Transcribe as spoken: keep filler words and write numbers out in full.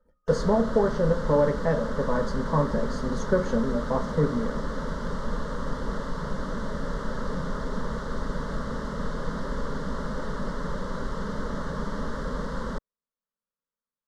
A small portion of Poetic Edda provides some context and description of Vafthrudnir.